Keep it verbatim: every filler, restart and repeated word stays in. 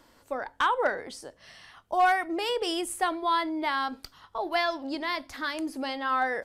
for hours. Or maybe someone, uh, oh well, you know, at times when our